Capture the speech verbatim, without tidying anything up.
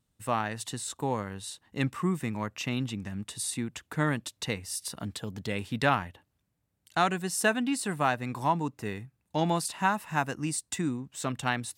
revised his scores, improving or changing them to suit current tastes until the day he died. Out of his seventy surviving Grands Beautés, almost half have at least two, sometimes